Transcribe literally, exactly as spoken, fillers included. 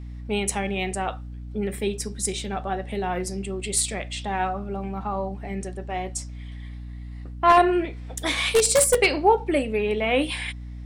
Me and Tony end up in the fetal position up by the pillows, and George is stretched out along the whole end of the bed. Um, he's just a bit wobbly, really.